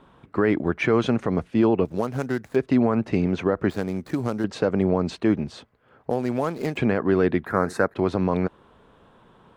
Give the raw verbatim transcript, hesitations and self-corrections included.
Great were chosen from a field of one hundred fifty-one teams representing two hundred seventy-one students. Only one internet-related concept was among them.